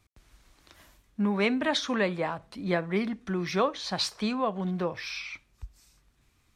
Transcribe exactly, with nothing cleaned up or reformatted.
Novembre assolellat i abril plujós, estiu abundós.